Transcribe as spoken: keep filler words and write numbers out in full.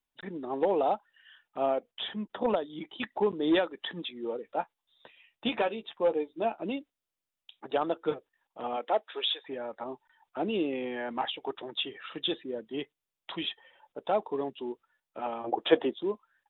나로라 아 침토라 이기고 메야가 침지요래다 디가리 치고레스나 아니 자나그 다 주시세야다 아니 마시고 정치 수지세야디 투시 다 그런주 아 고체대주